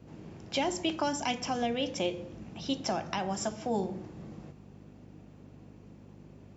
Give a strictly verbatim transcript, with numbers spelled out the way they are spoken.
Just because I tolerated, he thought I was a fool.